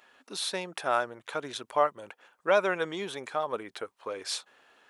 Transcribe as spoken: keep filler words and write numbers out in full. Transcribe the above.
At the same time, in Cuddy's apartment, rather an amusing comedy took place.